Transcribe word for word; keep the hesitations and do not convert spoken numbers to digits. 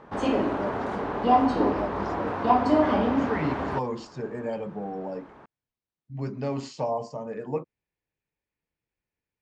지금 양쪽 양쪽 할인 pretty close to inedible, like with no sauce on it. It looked